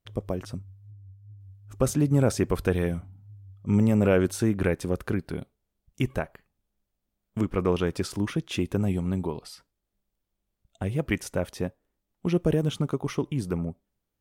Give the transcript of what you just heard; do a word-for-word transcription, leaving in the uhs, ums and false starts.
по пальцам. В последний раз я повторяю. Мне нравится играть в открытую. Итак, вы продолжаете слушать чей-то наемный голос. А я, представьте, уже порядочно как ушел из дому.